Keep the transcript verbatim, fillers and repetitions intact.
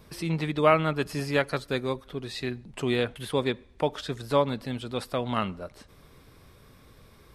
jest indywidualna decyzja każdego, który się czuje w cudzysłowie pokrzywdzony tym, że dostał mandat.